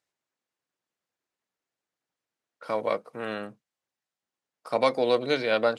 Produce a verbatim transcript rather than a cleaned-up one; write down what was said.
Kabak, hımm. Kabak olabilir ya. Ben